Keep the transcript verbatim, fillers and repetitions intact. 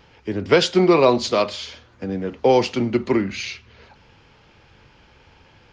In het westen de Randstad en in het oosten de Pruis.